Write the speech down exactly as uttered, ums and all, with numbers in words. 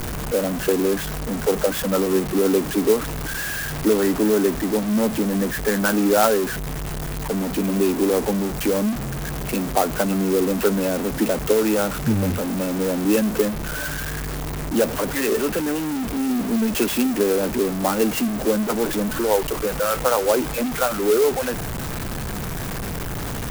aranceles importación a los vehículos eléctricos. Los vehículos eléctricos no tienen externalidades como tienen vehículos de combustión que impactan el nivel de enfermedades respiratorias, que contaminan el medio ambiente. Y aparte de eso tenemos un, un, un hecho simple, ¿verdad? Que más del cincuenta por ciento de los autos que entran al Paraguay entran luego con el